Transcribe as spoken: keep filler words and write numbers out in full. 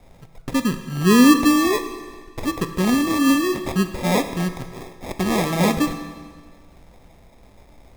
Couldn't you do it? Take it down on me, two pack like a